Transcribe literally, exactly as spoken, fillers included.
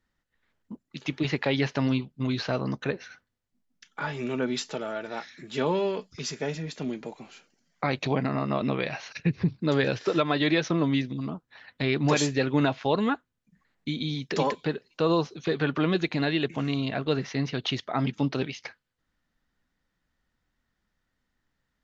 El tipo Isekai ya está muy, muy usado, ¿no crees? Ay, no lo he visto, la verdad. Yo, Isekais he visto muy pocos. Ay, qué bueno, no, no, no veas. No veas. To- La mayoría son lo mismo, ¿no? Eh, mueres Pues de alguna forma y, y, y- to- pero todos, fe- pero el problema es de que nadie le pone algo de esencia o chispa, a mi punto de vista.